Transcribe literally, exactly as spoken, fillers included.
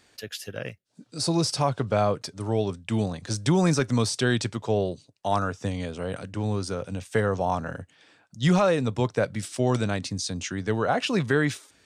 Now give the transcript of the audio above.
today. So let's talk about the role of dueling, because dueling is like the most stereotypical honor thing is, right? A duel is a, an affair of honor. You highlight in the book that before the nineteenth century, there were actually very